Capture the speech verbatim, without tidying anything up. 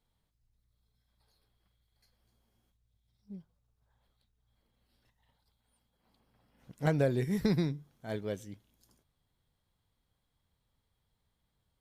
Ándale, algo así.